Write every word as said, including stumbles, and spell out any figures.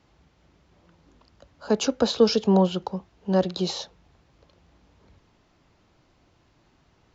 хочу послушать музыку наргиз